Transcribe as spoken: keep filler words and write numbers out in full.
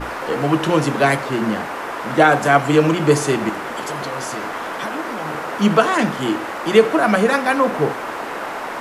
mu butunzi bwa Kenya byazavuye muri B C B ibanki irekura amahiranga nuko